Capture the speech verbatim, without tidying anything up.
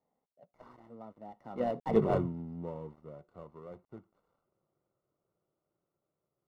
I love that cover. Yeah, I, I love that cover. I took